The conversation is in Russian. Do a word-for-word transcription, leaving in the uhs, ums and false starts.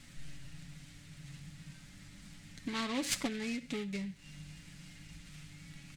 морозко на ютубе